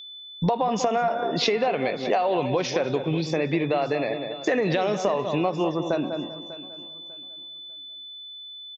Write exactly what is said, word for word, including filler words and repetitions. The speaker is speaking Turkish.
Baban sana şey der mi? Ya oğlum boş ver, dokuzuncu sene bir daha dene. Senin canın sağ olsun, nasıl olsa sen